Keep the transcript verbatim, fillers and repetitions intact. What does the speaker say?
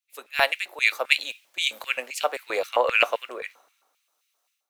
ฝึกงานนี่ไปคุยกับเขาไหมอีกผู้หญิงคนหนึ่งที่ชอบไปคุยกับเขาเออแล้วเขาก็ดู